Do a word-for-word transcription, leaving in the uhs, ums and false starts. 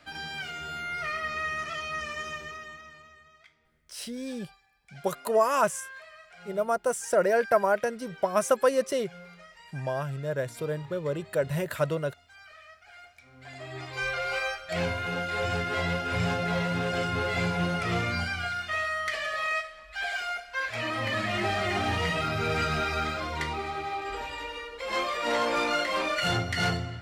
छी! बकवास! इन मां त सड़ियल टमाटनि जी बांस पई अचे। मां हिन रेस्टोरेंट में वरी कॾहिं खाधो न